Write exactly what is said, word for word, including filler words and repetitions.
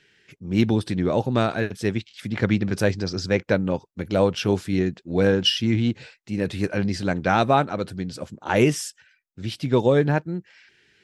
Mebus, den du auch immer als sehr wichtig für die Kabine bezeichnet hast, ist weg. Dann noch McLeod, Schofield, Wells, Sheehy, die natürlich jetzt alle nicht so lange da waren, aber zumindest auf dem Eis wichtige Rollen hatten.